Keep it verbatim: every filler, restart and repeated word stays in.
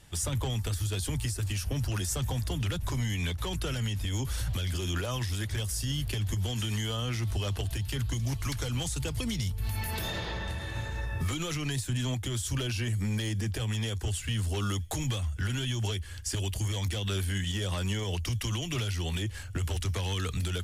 cinquante associations qui s'afficheront pour les cinquante ans de la commune. Quant à la météo, malgré de larges éclaircies, quelques bandes de nuages pourraient apporter quelques gouttes localement cet après-midi. Benoît Jaunet se dit donc soulagé, mais déterminé à poursuivre le combat. Le Noyaubré s'est retrouvé en garde à vue hier à Niort tout au long de la journée. Le porte-parole de la